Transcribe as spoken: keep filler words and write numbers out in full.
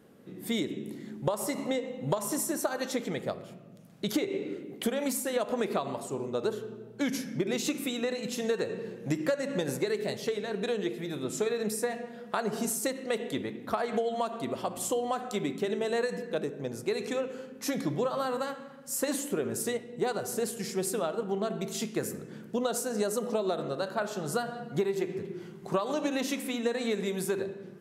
Fiil. Basit mi? Basitse sadece çekim eki alır. iki. Türemişse yapım eki almak zorundadır. üç. Birleşik fiilleri içinde de dikkat etmeniz gereken şeyler bir önceki videoda söyledim size. Hani hissetmek gibi, kaybolmak gibi, hapis olmak gibi kelimelere dikkat etmeniz gerekiyor. Çünkü buralarda ses türemesi ya da ses düşmesi vardır. Bunlar bitişik yazılır. Bunlar siz yazım kurallarında da karşınıza gelecektir. Kurallı birleşik fiillere geldiğimizde de